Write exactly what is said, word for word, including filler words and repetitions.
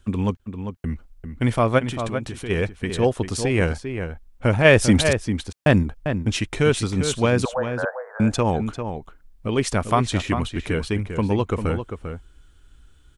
and look and look him. And if I venture to interfere, it's awful to see her. Her hair seems to seems to end, and she curses and swears away and talk. At least I fancy she must be cursing from the look of her.